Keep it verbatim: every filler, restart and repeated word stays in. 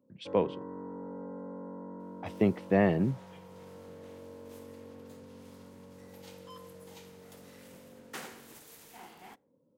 your disposal. I think then